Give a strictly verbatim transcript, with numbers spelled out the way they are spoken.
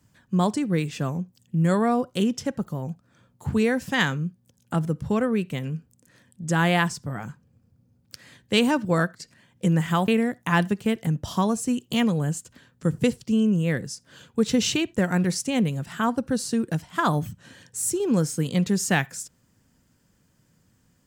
multiracial, neuroatypical, queer femme of the Puerto Rican diaspora. They have worked in the health advocate and policy analyst for fifteen years, which has shaped their understanding of how the pursuit of health seamlessly intersects